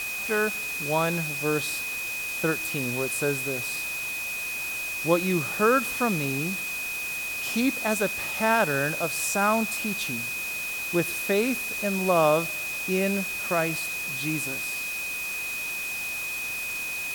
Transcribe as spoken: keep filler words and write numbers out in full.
chapter one, verse thirteen, where it says this: "What you heard from me, keep as a pattern of sound teaching, with faith and love in Christ Jesus."